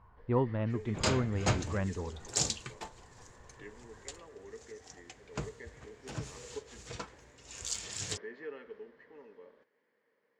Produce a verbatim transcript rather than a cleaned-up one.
The old man looked imploringly at his granddaughter.